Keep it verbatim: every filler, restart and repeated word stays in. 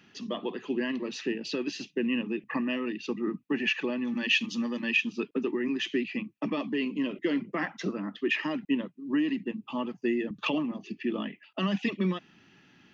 about what they call the Anglosphere. So this has been, you know, the primarily sort of British colonial nations and other nations that, that were English-speaking, about being, you know, going back to that, which had, you know, really been part of the um, Commonwealth, if you like. And I think we might